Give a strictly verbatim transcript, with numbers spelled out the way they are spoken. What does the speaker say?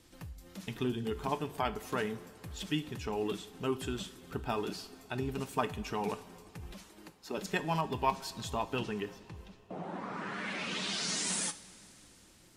including a carbon fibre frame, speed controllers, motors, propellers, and even a flight controller. So let's get one out the box and start building it.